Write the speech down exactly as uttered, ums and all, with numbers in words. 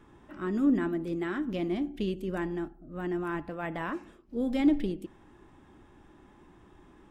අනූනව දෙනා ගැන ප්‍රීති වනවාට වඩා ඌ ගැන ප්‍රීති